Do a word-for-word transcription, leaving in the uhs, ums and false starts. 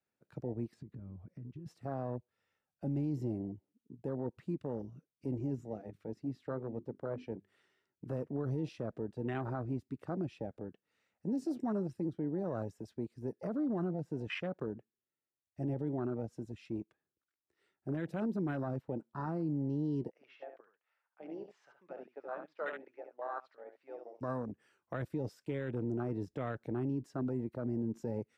a couple of weeks ago, and just how amazing there were people in his life as he struggled with depression that were his shepherds, and now how he's become a shepherd. And this is one of the things we realized this week, is that every one of us is a shepherd and every one of us is a sheep. And there are times in my life when I need a shepherd. I need somebody because I'm starting to get lost, or I feel alone, or I feel scared and the night is dark, and I need somebody to come in and say,